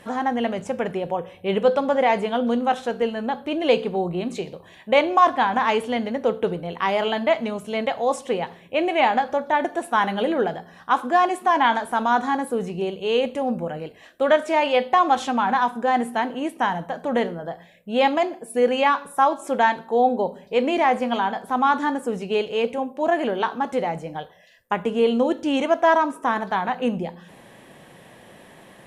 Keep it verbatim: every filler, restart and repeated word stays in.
പ്രധാന നില മെച്ചപ്പെടുത്തിയപ്പോൾ എഴുപത്തൊമ്പത് രാജ്യങ്ങൾ മുൻ വർഷത്തിൽ നിന്ന് പിന്നിലേക്ക് പോവുകയും ചെയ്തു. ഡെൻമാർക്കാണ് ഐസ്ലൻഡിന് തൊട്ടുപിന്നിൽ. അയർലൻഡ്, ന്യൂസിലൻഡ്, ഓസ്ട്രിയ എന്നിവയാണ് തൊട്ടടുത്ത സ്ഥാനങ്ങളിൽ ഉള്ളത്. അഫ്ഗാനിസ്ഥാനാണ് സമാധാന സൂചികയിൽ ഏറ്റവും പുറകിൽ. തുടർച്ചയായി എട്ടാം വർഷമാണ് അഫ്ഗാനിസ്ഥാൻ ഈ സ്ഥാനത്ത് തുടരുന്നത്. Yemen, Syria, south Sudan, Congo എന്നീ രാജ്യങ്ങളാണ് സമാധാന സൂചികയിൽ ഏറ്റവും പുറകിലുള്ള മറ്റ് രാജ്യങ്ങൾ. പട്ടികയിൽ നൂറ്റി ഇരുപത്തി ആറാം സ്ഥാനത്താണ് ഇന്ത്യ.